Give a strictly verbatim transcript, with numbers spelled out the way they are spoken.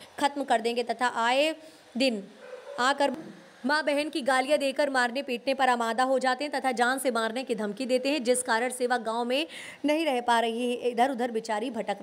खत्म कर देंगे तथा आए दिन आकर माँ बहन की गालियां देकर मारने पीटने पर आमादा हो जाते हैं तथा जान से मारने की धमकी देते हैं, जिस कारण से वह गाँव में नहीं रह पा रही है, इधर उधर बेचारी भटक